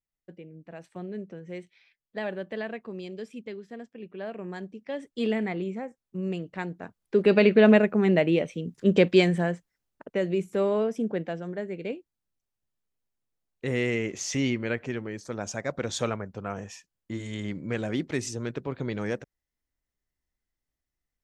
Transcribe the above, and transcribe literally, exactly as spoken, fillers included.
tiene un trasfondo, entonces la verdad te la recomiendo si te gustan las películas románticas y la analizas, me encanta. ¿Tú qué película me recomendarías? ¿Y en qué piensas? ¿Te has visto cincuenta sombras de Grey? Eh, sí, mira que yo me he visto la saga, pero solamente una vez. Y me la vi precisamente porque mi novia